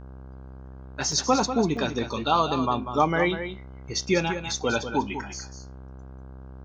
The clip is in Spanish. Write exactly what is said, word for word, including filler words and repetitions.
Las Escuelas Públicas del Condado de Montgomery gestiona escuelas públicas.